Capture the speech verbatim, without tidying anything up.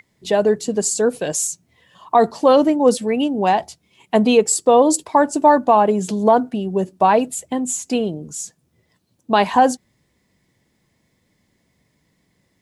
each other to the surface. Our clothing was wringing wet, and the exposed parts of our bodies lumpy with bites and stings. My husband